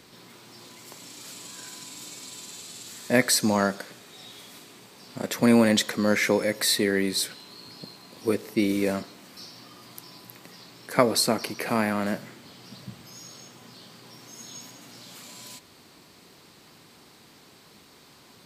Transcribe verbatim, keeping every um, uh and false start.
Exmark, a twenty-one inch commercial X series with the uh, Kawasaki Kai on it.